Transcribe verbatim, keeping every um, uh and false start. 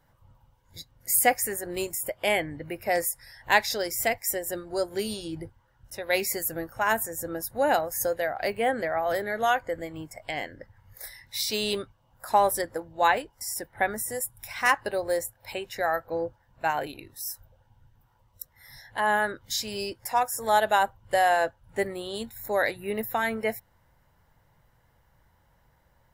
sexism needs to end, because actually sexism will lead to racism and classism as well. So they're, again, they're all interlocked and they need to end. She calls it the white supremacist capitalist patriarchal values. Um, she talks a lot about the the need for a unifying definition